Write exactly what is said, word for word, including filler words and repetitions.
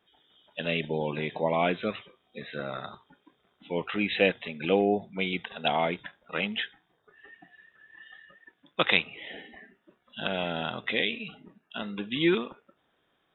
enable the equalizer. Is uh, for tree setting low, mid and high range. Okay, uh, okay, and the view